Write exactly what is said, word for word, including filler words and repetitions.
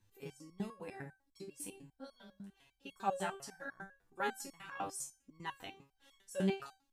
is nowhere to be seen. Uh-uh. He calls out to her, runs through the house, nothing. So Nick